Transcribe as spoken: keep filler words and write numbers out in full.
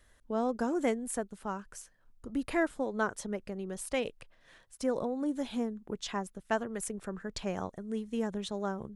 "Well, go then," said the fox, "but be careful not to make any mistake. Steal only the hen which has the feather missing from her tail, and leave the others alone."